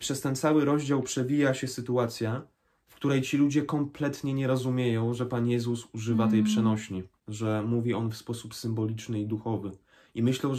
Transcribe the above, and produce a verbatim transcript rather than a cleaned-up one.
przez ten cały rozdział przewija się sytuacja, w której ci ludzie kompletnie nie rozumieją, że Pan Jezus używa tej przenośni, że mówi On w sposób symboliczny i duchowy. I myślą,